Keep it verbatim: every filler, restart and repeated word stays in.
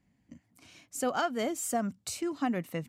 So of this, some two hundred fifty